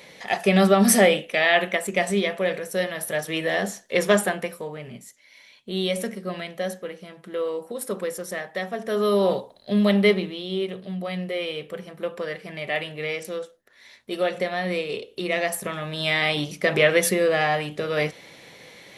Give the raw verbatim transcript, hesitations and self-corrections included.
a qué nos vamos a dedicar casi casi ya por el resto de nuestras vidas, es bastante jóvenes. Y esto que comentas, por ejemplo, justo pues, o sea, te ha faltado un buen de vivir, un buen de, por ejemplo, poder generar ingresos. Digo, el tema de ir a gastronomía y cambiar de ciudad y todo eso.